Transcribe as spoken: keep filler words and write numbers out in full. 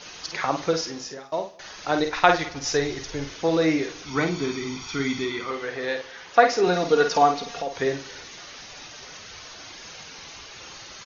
campus in Seattle, and it, as you can see, it's been fully rendered in three D over here. It takes a little bit of time to pop in.